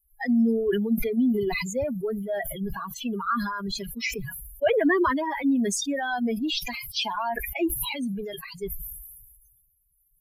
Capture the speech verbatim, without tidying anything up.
أنه المنتمين للأحزاب ولا المتعاطفين معها ما شاركوش فيها، وإنما معناها أن مسيرة ما هيش تحت شعار أي حزب من الأحزاب.